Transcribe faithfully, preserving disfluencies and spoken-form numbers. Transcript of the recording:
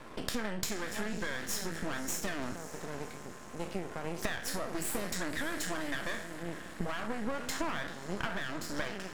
killing two or three birds with one stone. That's what we said to encourage one another while we worked hard around Lake